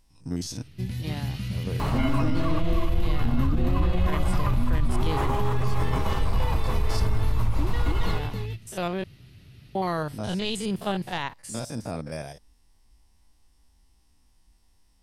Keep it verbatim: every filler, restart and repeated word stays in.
recent. Yeah. Like, yeah. Friendsgiving. Yeah. So more nothing, amazing fun facts. Nothing's not bad.